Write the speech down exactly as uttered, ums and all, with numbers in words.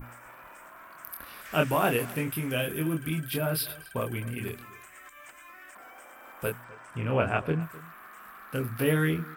I bought it thinking that it would be just what we needed. But you know what happened? The very